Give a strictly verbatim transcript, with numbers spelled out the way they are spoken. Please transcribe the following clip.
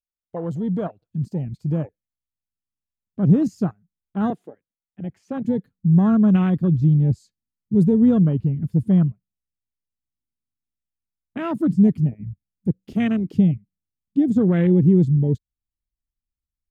but was rebuilt and stands today. But his son, Alfred, an eccentric, monomaniacal genius, was the real making of the family. Alfred's nickname, the Cannon King, gives away what he was most